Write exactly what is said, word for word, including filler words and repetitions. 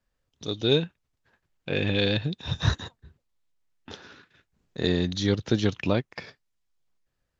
Adı eee eee, cırtı cırtlak.